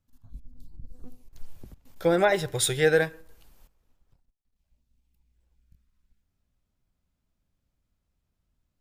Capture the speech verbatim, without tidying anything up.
Come mai, se posso chiedere?